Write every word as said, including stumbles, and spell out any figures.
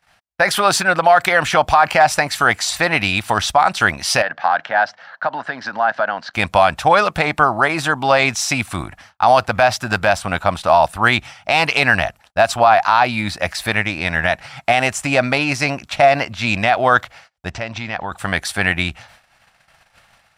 Thanks for listening to the Mark Arum Show podcast. Thanks for Xfinity for sponsoring said podcast. A couple of things in life I don't skimp on. Toilet paper, razor blades, seafood. I want the best of the best when it comes to all three. And internet. That's why I use Xfinity Internet. And it's the amazing ten G network. The ten G network from Xfinity.